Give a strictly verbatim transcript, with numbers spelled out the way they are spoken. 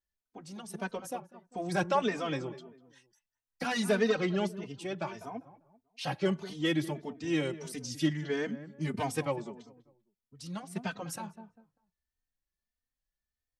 On dit non, c'est pas comme ça. Il faut vous attendre les uns les autres. Quand ils avaient des réunions spirituelles, par exemple, chacun priait de son côté pour s'édifier lui-même, il ne pensait pas aux autres. On dit non, c'est pas comme ça.